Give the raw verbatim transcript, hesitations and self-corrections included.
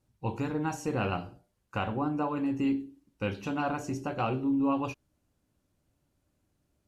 Okerrena zera da, karguan dagoenetik, pertsona arrazistak ahaldunduago sortzen dituzte.